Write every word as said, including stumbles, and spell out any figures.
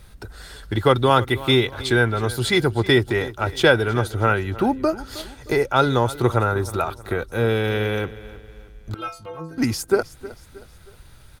Vi ricordo anche che accedendo al nostro sito potete accedere al nostro canale YouTube e al nostro canale Slack. Eh, last but not least,